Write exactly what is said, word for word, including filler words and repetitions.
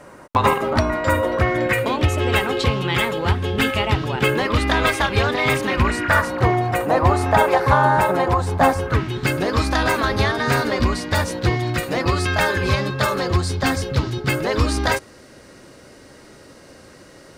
once de la noche en Managua, Nicaragua. Me gustan los aviones, me gustas tú. Me gusta viajar, me gustas tú. Me gusta la mañana, me gustas tú. Me gusta el viento, me gustas tú. Me gustas